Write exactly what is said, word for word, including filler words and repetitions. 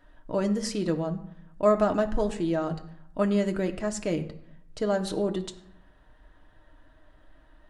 or in the cedar one, or about my poultry yard, or near the great cascade, till I was ordered